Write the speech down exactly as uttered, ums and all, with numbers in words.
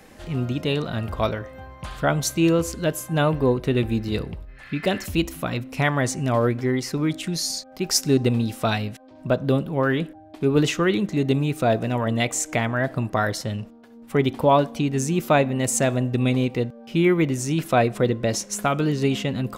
in detail and color. From stills, let's now go to the video. We can't fit five cameras in our gear, so we choose to exclude the Mi five. But don't worry, we will surely include the Mi five in our next camera comparison. For the quality, the Z five and S seven dominated, here with the Z five for the best stabilization and